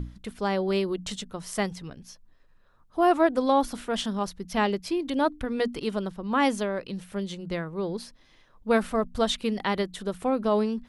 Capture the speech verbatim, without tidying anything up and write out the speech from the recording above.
to fly away with Chichikov's sentiments. However, the laws of Russian hospitality do not permit even of a miser infringing their rules, wherefore Plushkin added to the foregoing